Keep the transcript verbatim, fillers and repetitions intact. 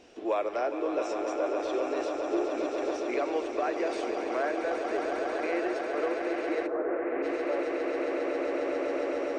guardando las instalaciones públicas, digamos vallas humanas de mujeres protegiendo